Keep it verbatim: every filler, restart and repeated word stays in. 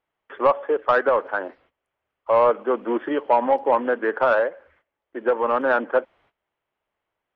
इस वक्त से फ़ायदा उठाएं। और जो दूसरी कौमों को हमने देखा है कि जब उन्होंने अंतर